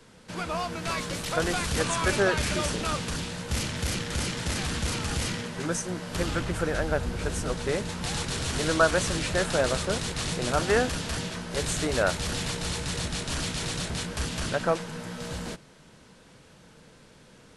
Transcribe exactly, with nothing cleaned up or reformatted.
Kann ich jetzt bitte schießen? Wir müssen ihn wirklich vor den Angreifern beschützen, okay. Nehmen wir mal besser die Schnellfeuerwaffe. Den haben wir. Jetzt den da. Na komm.